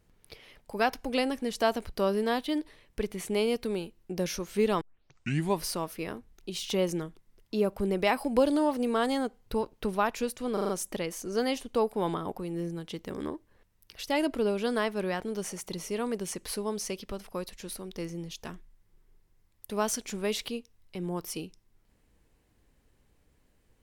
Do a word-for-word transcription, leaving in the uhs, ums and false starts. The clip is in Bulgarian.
Когато погледнах нещата по този начин, притеснението ми да шофирам и в София изчезна. И ако не бях обърнала внимание на това чувство на стрес за нещо толкова малко и незначително, щях да продължа най-вероятно да се стресирам и да се псувам всеки път, в който чувствам тези неща. Това са човешки емоции.